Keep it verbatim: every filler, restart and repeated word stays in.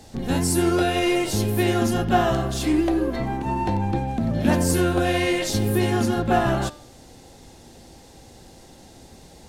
That's the way she feels about you. That's the way she feels about you.